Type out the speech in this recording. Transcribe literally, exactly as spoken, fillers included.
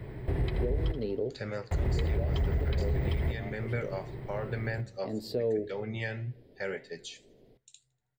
Temelkowski was the first Canadian Member of Parliament of Macedonian heritage.